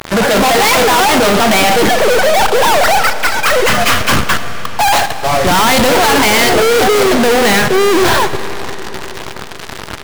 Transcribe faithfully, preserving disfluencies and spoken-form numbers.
Tôi từng thấy cái đường tao đẹp. Rồi đứng lên nè, đu nè.